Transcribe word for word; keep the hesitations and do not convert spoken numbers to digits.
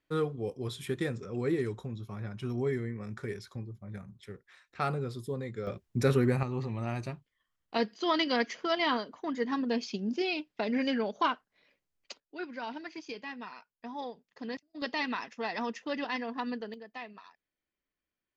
就是我我是学电子的，我也有控制方向，就是我也有一门课也是控制方向，就是他那个是做那个，你再说一遍，他说什么来着？呃，做那个车辆控制他们的行进，反正就是那种画，我也不知道，他们是写代码，然后可能弄个代码出来，然后车就按照他们的那个代码